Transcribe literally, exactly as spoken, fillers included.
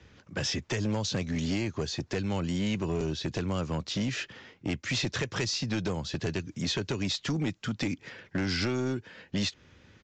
bah c'est tellement singulier, quoi. C'est tellement libre, c'est tellement inventif, et puis c'est très précis dedans. C'est-à-dire, il s'autorise tout, mais tout est le jeu, l'histoire.